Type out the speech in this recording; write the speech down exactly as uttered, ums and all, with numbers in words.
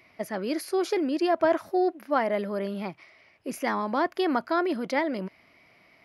तस्वीर social media पर खूब वायरल हो रही हैं। इस्लामाबाद के मकामी होटल में